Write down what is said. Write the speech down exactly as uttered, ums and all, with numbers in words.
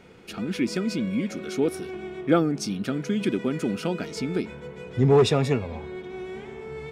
尝试相信女主的说辞，让紧张追剧的观众稍感欣慰。你不会相信了吗？